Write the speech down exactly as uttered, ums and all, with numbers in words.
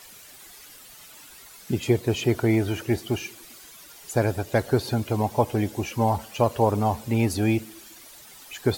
Dicsértessék a Jézus Krisztus! Szeretettel köszöntöm a Katolikus Ma csatorna nézőit, és